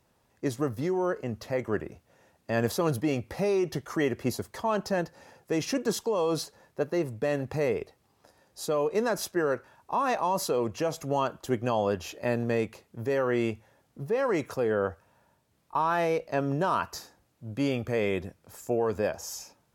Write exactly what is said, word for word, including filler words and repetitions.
is reviewer integrity. And if someone's being paid to create a piece of content, they should disclose that they've been paid. So in that spirit, I also just want to acknowledge and make very, very clear, I am not being paid for this.